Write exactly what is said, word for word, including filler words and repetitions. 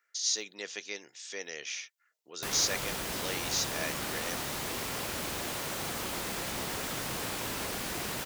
significant finish was a second place at Grand